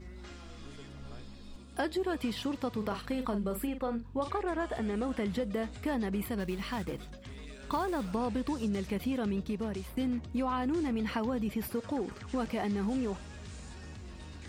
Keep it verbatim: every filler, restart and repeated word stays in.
أجرت الشرطة تحقيقا بسيطا وقررت أن موت الجدة كان بسبب الحادث. قال الضابط إن الكثير من كبار السن يعانون من حوادث السقوط وكأنهم